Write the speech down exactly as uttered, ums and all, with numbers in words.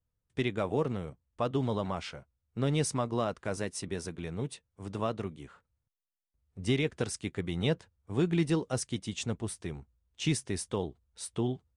В переговорную, подумала Маша, но не смогла отказать себе заглянуть в два других. Директорский кабинет выглядел аскетично пустым. Чистый стол, стул,